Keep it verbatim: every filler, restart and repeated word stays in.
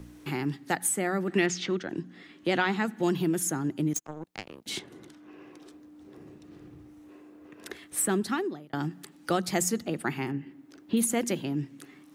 that Sarah would nurse children, yet I have borne him a son in his old age." Sometime later, God tested Abraham. He said to him,